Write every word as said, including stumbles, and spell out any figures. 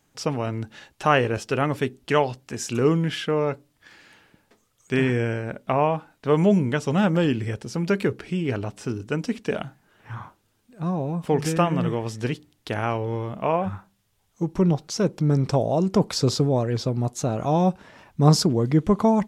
som var en thai-restaurang och fick gratis lunch och det, ja, det var många sådana här möjligheter som dök upp hela tiden tyckte jag. Ja. Ja, folk det... stannade och gav oss dricka och ja. ja. Och på något sätt mentalt också så var det som att så här, ja, man såg ju på kartan